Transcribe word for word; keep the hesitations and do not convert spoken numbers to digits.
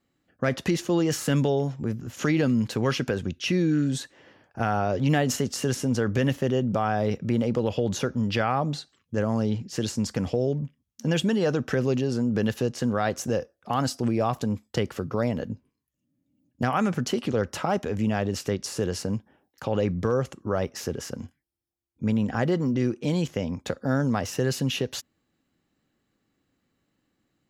right to peacefully assemble, with the freedom to worship as we choose. Uh, United States citizens are benefited by being able to hold certain jobs that only citizens can hold. And there's many other privileges and benefits and rights that, honestly, we often take for granted. Now, I'm a particular type of United States citizen called a birthright citizen, meaning I didn't do anything to earn my citizenship.